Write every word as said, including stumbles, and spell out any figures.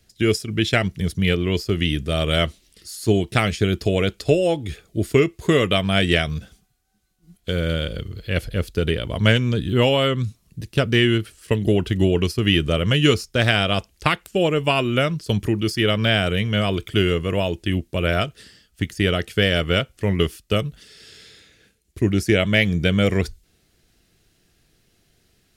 gödselbekämpningsmedel och så vidare, så kanske det tar ett tag att få upp skördarna igen eh, efter det. Va? Men ja, det är ju från gård till gård och så vidare. Men just det här att tack vare vallen som producerar näring med all klöver och alltihopa det här, fixera kväve från luften, producera mängder med rötter